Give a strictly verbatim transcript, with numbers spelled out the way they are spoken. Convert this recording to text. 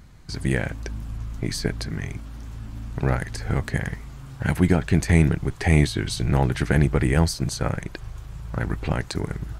As of yet, he said to me. Right, okay. Have we got containment with tasers and knowledge of anybody else inside? I replied to him.